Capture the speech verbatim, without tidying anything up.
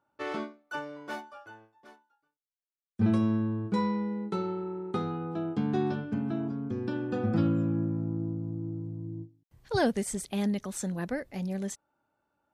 Hello, this is Ann Nicholson Weber, and you're listening